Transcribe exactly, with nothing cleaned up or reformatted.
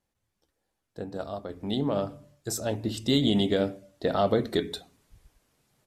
Denn der Arbeitnehmer ist eigentlich derjenige, der Arbeit gibt.